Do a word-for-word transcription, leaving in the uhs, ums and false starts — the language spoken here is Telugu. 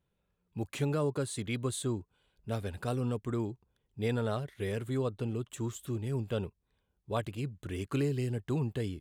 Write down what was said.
ముఖ్యంగా ఒక సిటీ బస్సు నా వెనకాలున్నప్పుడు నేనలా రియర్వ్యూ అద్దంలో చూస్తూనే ఉంటాను, వాటికి బ్రేకులే లేనట్టు ఉంటాయి.